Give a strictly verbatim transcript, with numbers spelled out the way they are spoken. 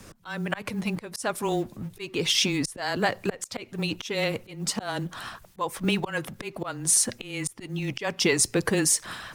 I mean, I can think of several big issues there. Let, let's take them each in turn. Well, for me, one of the big ones is the new judges, because